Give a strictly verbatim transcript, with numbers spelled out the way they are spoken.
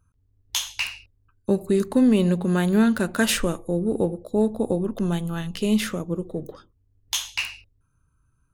Okwikumi nikumanywa nka kashwa obu obukooko oburukumanywa nk'enshwa burikugwa.